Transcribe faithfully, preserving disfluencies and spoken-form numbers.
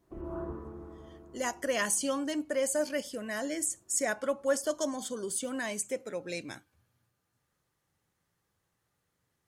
La creación de empresas regionales se ha propuesto como solución a este problema.